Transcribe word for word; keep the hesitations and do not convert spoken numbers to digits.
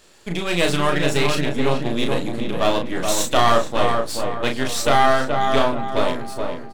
you're doing as an organization if you don't believe that you can develop your star players, like your star young players.